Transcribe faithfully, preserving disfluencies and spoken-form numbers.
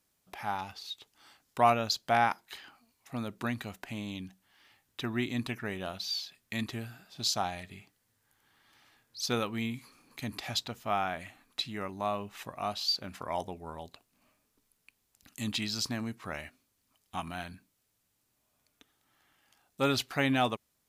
past brought us back from the brink of pain to reintegrate us into society so that we can testify to your love for us and for all the world. In Jesus' name we pray. Amen. Let us pray now the